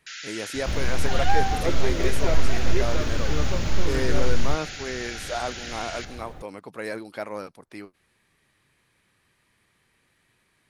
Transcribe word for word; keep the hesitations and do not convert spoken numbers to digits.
y así ya puedes asegurar que después del regreso pues sí me queda dinero. Eh, lo demás pues algún, algún auto, me compraría algún carro deportivo.